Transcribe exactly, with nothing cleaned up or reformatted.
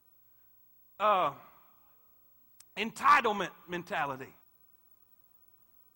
Uh, entitlement mentality.